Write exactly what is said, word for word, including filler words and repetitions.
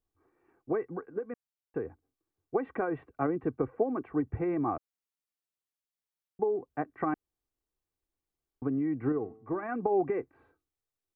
We, let me tell you, West Coast are into performance repair mode. At training of a new drill, ground ball gets.